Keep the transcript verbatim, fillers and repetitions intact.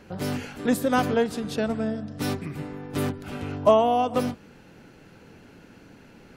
Listen up, ladies and gentlemen. All the